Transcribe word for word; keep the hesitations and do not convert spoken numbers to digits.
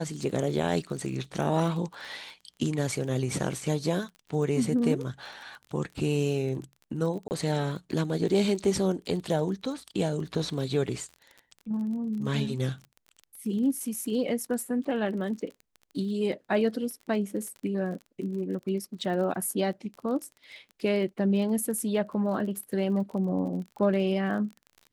fácil llegar allá y conseguir trabajo y nacionalizarse allá por ese Ujú. tema, porque no, o sea, la mayoría de gente son entre adultos y adultos mayores, Ah, mira. imagina. Sí, sí, sí, es bastante alarmante. Y hay otros países, digo, y lo que yo he escuchado, asiáticos, que también es así ya como al extremo, como Corea.